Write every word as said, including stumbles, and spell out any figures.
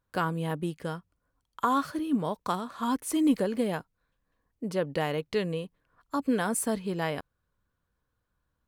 کامیابی کا آخری موقع ہاتھ سے نکل گیا جب ڈائریکٹر نے اپنا سر ہلایا۔